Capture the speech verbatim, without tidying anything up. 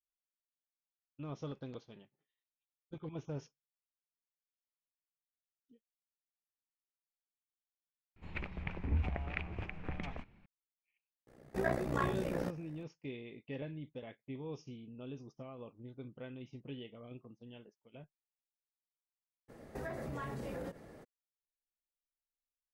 No, solo tengo sueño. ¿Tú cómo estás? ¿Si eres de esos niños que, que eran hiperactivos y no les gustaba dormir temprano y siempre llegaban con sueño a la escuela?